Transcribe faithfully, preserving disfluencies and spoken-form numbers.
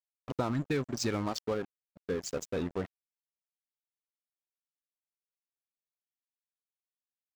Realmente ofrecieron más por él, entonces hasta ahí fue.